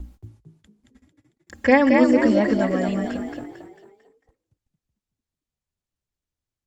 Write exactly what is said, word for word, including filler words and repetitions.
Какая музыка, ягода малинка.